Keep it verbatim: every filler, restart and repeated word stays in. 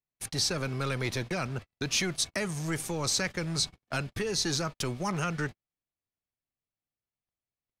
fifty-seven millimeter gun that shoots every four seconds and pierces up to one hundred